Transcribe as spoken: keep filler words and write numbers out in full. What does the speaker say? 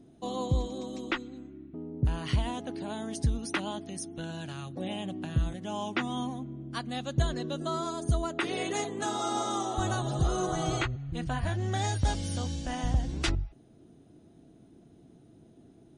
Oh, I had the courage to start this, but I went about it all wrong. I'd never done it before, so I didn't know what I was doing. If I hadn't messed up so bad,